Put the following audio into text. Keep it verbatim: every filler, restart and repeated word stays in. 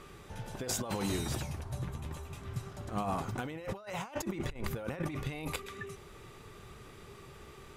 this level used. Uh, I mean, it, well, it had to be pink, though. It had to be pink.